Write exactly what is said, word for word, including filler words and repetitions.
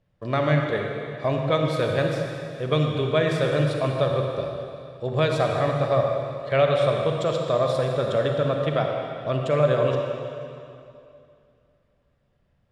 ଟୁର୍ଣ୍ଣାମେଣ୍ଟରେ Hong Kong sevens ଏବଂ Dubai sevens ଅନ୍ତର୍ଭୁକ୍ତ। ଉଭୟ ସାଧାରଣତଃ ଖେଳର ସର୍ବୋଚ୍ଚ ସ୍ତର ସହିତ ଜଡ଼ିତ ନଥିବା ଅଞ୍ଚଳରେ ଅନୁଷ୍ଠିତ।